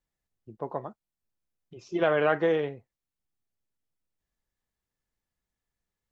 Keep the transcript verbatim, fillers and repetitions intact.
y poco más. Y sí, la verdad que